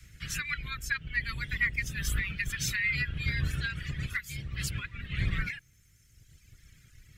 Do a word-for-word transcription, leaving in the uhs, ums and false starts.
Someone walks up and they go, what the heck is this thing? Does it say press this button?